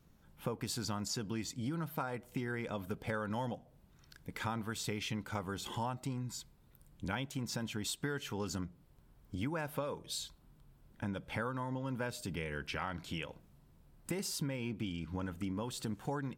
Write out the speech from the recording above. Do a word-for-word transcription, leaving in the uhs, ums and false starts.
focuses on Sibley's unified theory of the paranormal. The conversation covers hauntings, nineteenth century spiritualism, U F Os, and the paranormal investigator John Keel. This may be one of the most important